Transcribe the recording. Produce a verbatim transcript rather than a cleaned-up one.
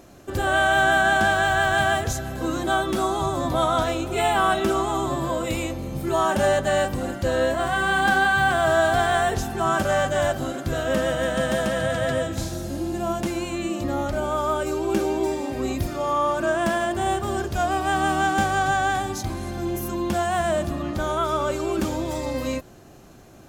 În nu mai e a lui, floare de vârteș, floare de vârteș. În grădina raiului, floare de vârteș, în sunetul naiului.